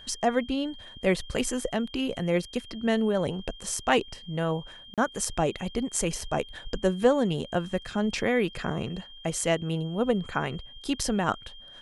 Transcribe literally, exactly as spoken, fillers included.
Everdeen, there's places empty, and there's gifted men willing, but the spite, no, not the spite, I didn't say spite, but the villainy of the contrary kind, I said, meaning womankind, keeps 'em out.